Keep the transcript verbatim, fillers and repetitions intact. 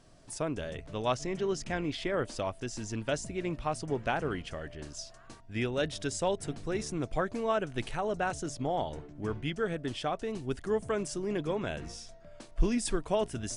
Sunday, the Los Angeles County Sheriff's Office is investigating possible battery charges. The alleged assault took place in the parking lot of the Calabasas Mall, where Bieber had been shopping with girlfriend Selena Gomez. Police were called to the